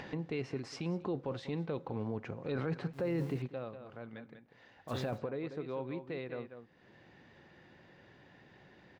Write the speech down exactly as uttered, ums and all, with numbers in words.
Es el cinco por ciento como mucho. El resto está identificado realmente. O sea, por ahí eso que vos viste era...